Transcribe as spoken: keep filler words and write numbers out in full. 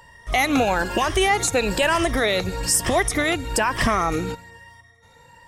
and more. Want the edge? Then get on the grid. sports grid dot com.